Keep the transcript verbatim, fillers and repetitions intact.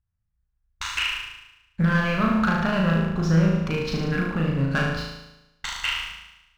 Nareeba omu katare barikuguzayo ebiteekye birikureebeka gye.